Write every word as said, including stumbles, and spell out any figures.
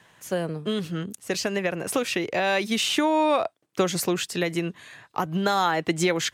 цену. Угу, совершенно верно. Слушай, еще тоже слушатель один, одна эта девушка